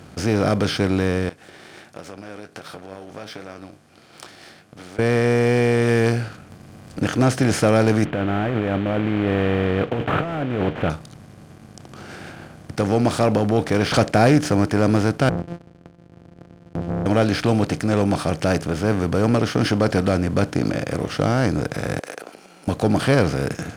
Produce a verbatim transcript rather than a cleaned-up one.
זיר, אבא של הזמרת, החבורה האהובה שלנו. ונכנסתי לשרה לוי תנאי, והיא אמרה לי, אותך אני רוצה. תבוא מחר בבוקר, יש לך טייץ? אמרתי לה, מה זה טייץ? אמרה לי, שלמה, תקנה לו מחר טייץ וזה, וביום הראשון שבאתי, אני באתי מראש העין, מקום אחר, זה